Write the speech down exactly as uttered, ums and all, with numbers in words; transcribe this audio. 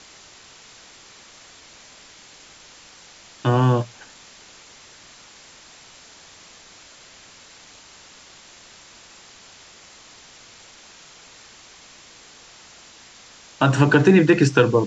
اه. انت فكرتني بديكستر برضه.